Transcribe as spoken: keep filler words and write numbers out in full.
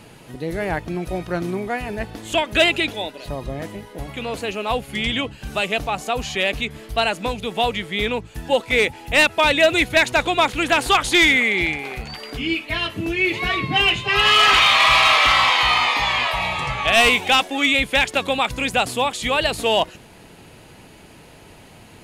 Poder ganhar, que não comprando não ganha, né? Só ganha quem compra. Só ganha quem compra. Que o nosso Regional Filho vai repassar o cheque para as mãos do Valdivino, porque é palhando em festa com Mastruz da Sorte! E Capuísta em festa! É, e Capuí em festa com Mastruz da Sorte, olha só!